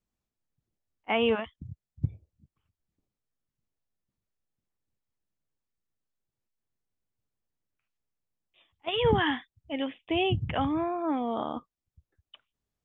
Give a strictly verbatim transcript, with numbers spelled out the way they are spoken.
ايوه. ايوه الوستيك اه.